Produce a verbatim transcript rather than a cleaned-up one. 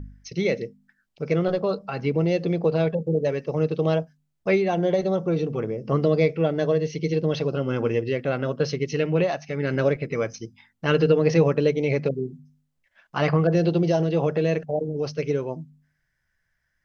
ঠিক আছে। তো কেননা দেখো, আহ, জীবনে তুমি কোথাও একটা পড়ে যাবে, তখন তো তোমার ওই রান্নাটাই তোমার প্রয়োজন পড়বে, তখন তোমাকে একটু রান্না করে যে শিখেছিলে তোমার সে কথা মনে পড়ে যাবে, যে একটা রান্না করতে শিখেছিলাম বলে আজকে আমি রান্না করে খেতে পারছি। নাহলে তো তোমাকে সেই হোটেলে কিনে খেতে হবে। আর এখনকার দিনে তো তুমি জানো যে হোটেলের খাওয়ার অবস্থা কিরকম।